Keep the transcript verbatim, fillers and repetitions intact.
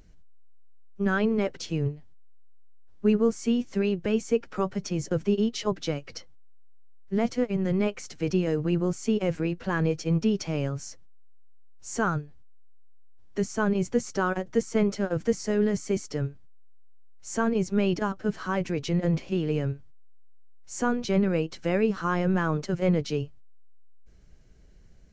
nine Neptune. We will see three basic properties of the each object. Later in the next video we will see every planet in details. Sun. The Sun is the star at the center of the solar system. Sun is made up of hydrogen and helium. Sun generate very high amount of energy.